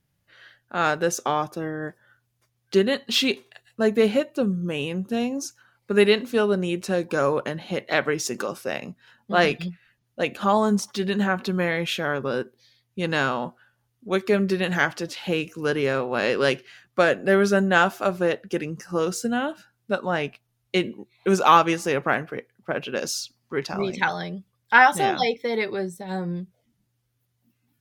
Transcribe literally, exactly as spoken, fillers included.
Uh, this author didn't, she, like, they hit the main things, but they didn't feel the need to go and hit every single thing. Like, mm-hmm. like Collins didn't have to marry Charlotte, you know, Wickham didn't have to take Lydia away, like, but there was enough of it getting close enough that, like, it it was obviously a Pride and Pre- Prejudice retelling. Retelling. I also yeah. like that it was, um,